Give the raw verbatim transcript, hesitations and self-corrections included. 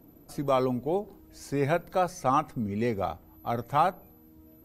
राशि वालों को सेहत का साथ मिलेगा, अर्थात